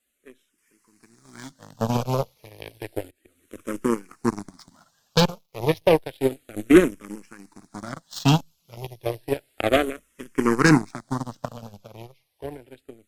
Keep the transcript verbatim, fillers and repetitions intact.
es el contenido del gobierno eh, de coalición y, por tanto, del acuerdo con Sumar. Pero en esta ocasión también vamos a incorporar, si la militancia avala el que logremos acuerdos parlamentarios con el resto de